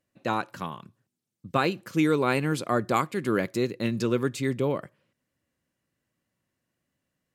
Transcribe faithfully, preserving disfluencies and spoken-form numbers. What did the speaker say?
dot com. Bite clear liners are doctor-directed and delivered to your door.